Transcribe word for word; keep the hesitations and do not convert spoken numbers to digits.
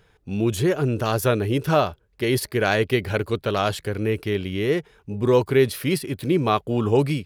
مجھے اندازہ نہیں تھا کہ اس کرایے کے گھر کو تلاش کرنے کے لیے بروکریج فیس اتنی معقول ہوگی!